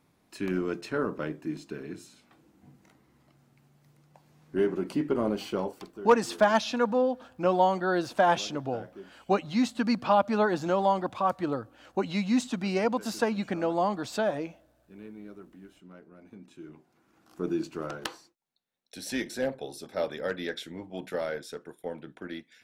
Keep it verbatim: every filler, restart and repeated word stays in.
to a terabyte these days. You're able to keep it on a shelf. What is fashionable no longer is fashionable. What used to be popular is no longer popular. What you used to be able to say, you can no longer say. And any other abuse you might run into for these drives. To see examples of how the R D X removable drives have performed in pretty